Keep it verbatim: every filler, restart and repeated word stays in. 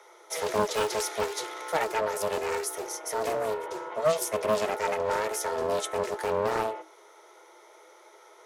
Sfătucește plânge, fără teama zilei de astăzi sau de mâine. Uiți de grijile tale mari sau mici pentru că n-ai